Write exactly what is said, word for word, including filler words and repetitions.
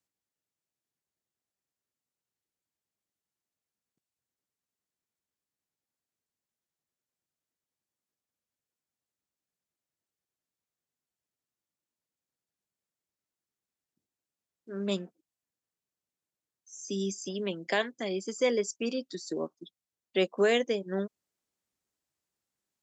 Me en sí, sí, me encanta, ese es el espíritu Sophie. Recuerde, nunca